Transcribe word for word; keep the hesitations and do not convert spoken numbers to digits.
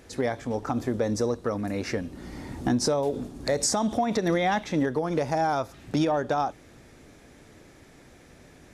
This reaction will come through benzylic bromination. And so at some point in the reaction, you're going to have B R dot